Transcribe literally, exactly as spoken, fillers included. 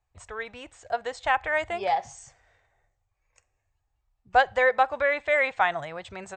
story beats of this chapter, I think. Yes. But they're at Buckleberry Ferry finally, which means